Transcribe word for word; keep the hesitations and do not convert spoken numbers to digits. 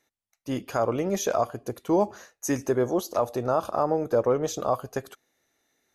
Die karolingische Architektur zielte bewusst auf die Nachahmung der römischen Architektur.